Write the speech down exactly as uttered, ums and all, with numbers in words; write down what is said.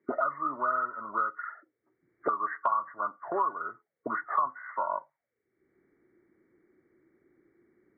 So every way in which the response went poorly was Trump's fault.